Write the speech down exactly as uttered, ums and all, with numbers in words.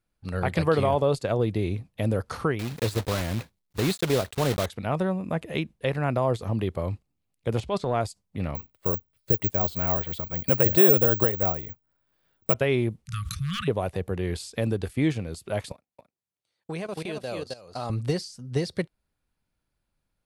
nerd. I converted like all those to L E D, and they're Cree is the brand. They used to be like twenty bucks, but now they're like eight, eight or nine dollars at Home Depot. They're supposed to last, you know, for fifty thousand hours or something. And if they yeah. do, they're a great value. But they, the quality of light they produce and the diffusion is excellent. We have a, we few, have a few of those. Um, this, this particular